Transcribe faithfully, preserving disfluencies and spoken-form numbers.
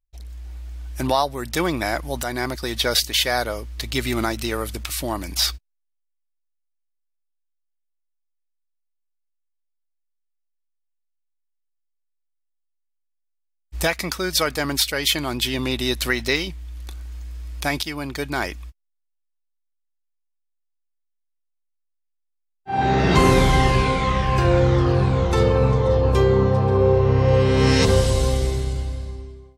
And while we're doing that, we'll dynamically adjust the shadow to give you an idea of the performance. That concludes our demonstration on GeoMedia three D. Thank you and good night.